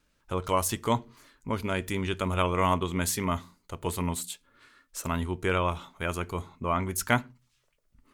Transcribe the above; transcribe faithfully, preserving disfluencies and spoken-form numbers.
El Clásico. Možno aj tým, že tam hral Ronaldo s Messim a tá pozornosť sa na nich upierala viac ako do Anglicka.